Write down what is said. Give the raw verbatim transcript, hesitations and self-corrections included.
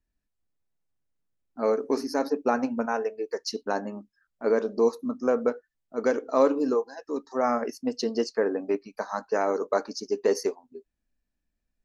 और उस हिसाब से प्लानिंग बना लेंगे, एक अच्छी प्लानिंग। अगर दोस्त मतलब अगर और भी लोग हैं तो थोड़ा इसमें चेंजेस कर लेंगे कि कहाँ क्या और बाकी चीजें कैसे होंगी।